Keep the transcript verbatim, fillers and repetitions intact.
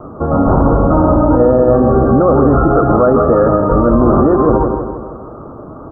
And you know what, we're going to keep it right there. I'm going to move this